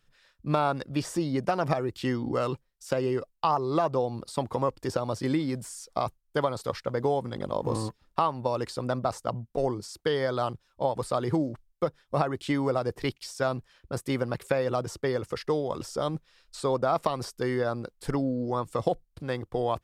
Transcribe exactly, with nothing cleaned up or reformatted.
Men vid sidan av Harry Kewell säger ju alla de som kom upp tillsammans i Leeds att det var den största begåvningen av oss. Mm. Han var liksom den bästa bollspelaren av oss allihop. Och Harry Kewell hade tricksen, men Stephen McPhail hade spelförståelsen. Så där fanns det ju en tro och en förhoppning på att